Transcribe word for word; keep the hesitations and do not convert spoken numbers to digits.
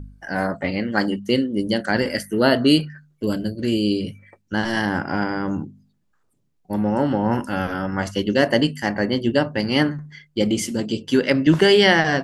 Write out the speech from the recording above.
uh, pengen lanjutin jenjang karir S dua di luar negeri. Nah, um, ngomong-ngomong, uh, Mas Jay juga tadi katanya juga pengen jadi sebagai Q M juga ya.